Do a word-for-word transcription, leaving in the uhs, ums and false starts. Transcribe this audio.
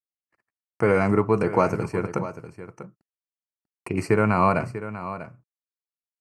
Pero eran grupos de cuatro, ¿cierto? ¿Qué hicieron ahora?